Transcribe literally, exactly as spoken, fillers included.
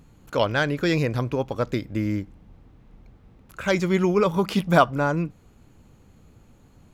ก่อนหน้านี้ก็ยังเห็นทำตัวปกติดีใครจะไปรู้เราเขาคิดแบบนั้น